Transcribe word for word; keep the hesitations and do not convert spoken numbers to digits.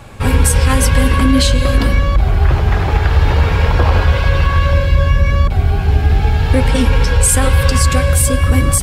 Rinse has been initiated. Repeat, self-destruct sequence